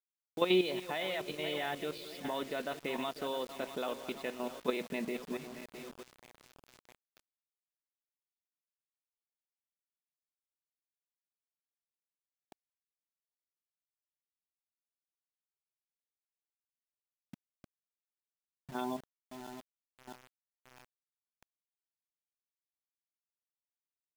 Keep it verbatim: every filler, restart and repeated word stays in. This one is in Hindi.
कोई है अपने यहाँ जो बहुत ज्यादा फेमस हो, उसका क्लाउड किचन हो कोई अपने देश में? हाँ